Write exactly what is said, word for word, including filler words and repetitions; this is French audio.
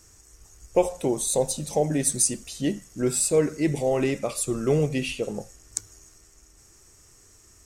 Porthos sentit trembler sous ses pieds le sol ébranlé par ce long déchirement.